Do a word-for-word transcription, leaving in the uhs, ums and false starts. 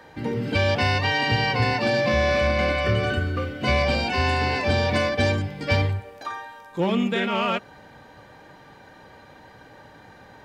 Condenar